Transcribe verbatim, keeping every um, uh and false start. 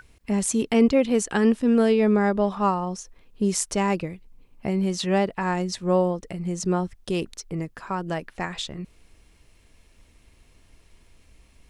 As he entered his unfamiliar marble halls, he staggered, and his red eyes rolled and his mouth gaped in a cod-like fashion.